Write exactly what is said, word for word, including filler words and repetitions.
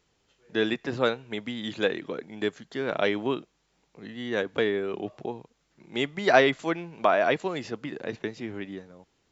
the latest one maybe is like got in the future I work already I buy a Oppo maybe iPhone but iPhone is a bit expensive already ah now